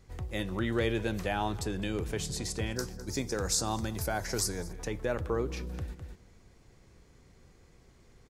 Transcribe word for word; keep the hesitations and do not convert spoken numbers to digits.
and re-rated them down to the new efficiency standard. We think there are some manufacturers that take that approach.